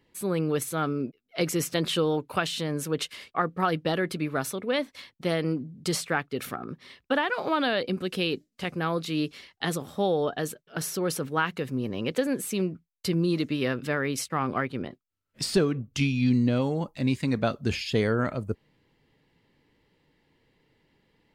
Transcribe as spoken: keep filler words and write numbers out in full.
wrestling with some existential questions, which are probably better to be wrestled with than distracted from. But I don't want to implicate technology as a whole as a source of lack of meaning. It doesn't seem to me to be a very strong argument. So do you know anything about the share of the